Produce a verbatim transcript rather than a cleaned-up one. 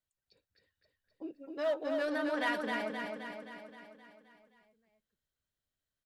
O meu, o meu namorado, né?